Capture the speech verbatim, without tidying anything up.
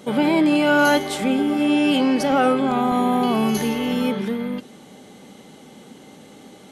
When your dreams are only